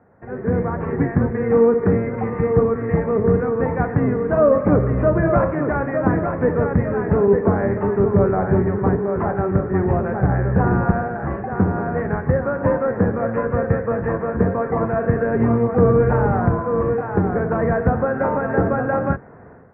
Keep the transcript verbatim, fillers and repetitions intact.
We do me O C in the old neighborhood and make I feel so good. So we rock it down the line, make us feel so fine. So girl, I do you mind, and I love you all the time. And I never, never, never, never, never, never, never gonna let you go. Cause I got love, love, love, love.